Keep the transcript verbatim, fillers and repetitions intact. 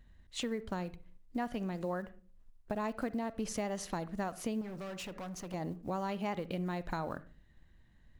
She replied, "Nothing, my lord. But I could not be satisfied without seeing your lordship once again, while I had it in my power."